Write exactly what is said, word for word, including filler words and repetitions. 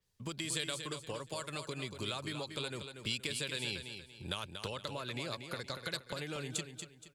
కలుపు తీసేటప్పుడు పొరపాటున కొన్ని గులాబీ మొక్కలను పీకేశాడని నా తోటమాలిని అక్కడికక్కడే పనిలో నుంచి